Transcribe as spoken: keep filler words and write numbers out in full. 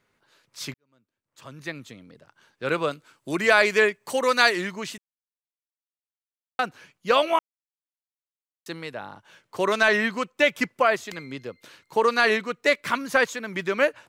지금은 전쟁 중입니다. 여러분, 우리 아이들 코로나십구 시대는 영원히 있습니다. 코로나십구 때 기뻐할 수 있는 믿음, 코로나십구 때 감사할 수 있는 믿음을